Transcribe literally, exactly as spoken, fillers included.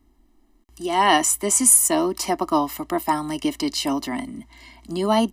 Yes, this is so typical for profoundly gifted children. New ideas